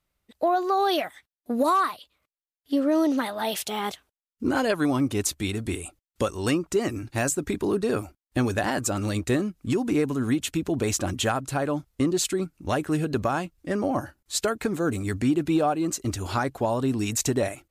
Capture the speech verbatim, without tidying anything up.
or a lawyer. Why? You ruined my life, Dad. Not everyone gets B two B, but LinkedIn has the people who do. And with ads on LinkedIn, you'll be able to reach people based on job title, industry, likelihood to buy, and more. Start converting your B two B audience into high-quality leads today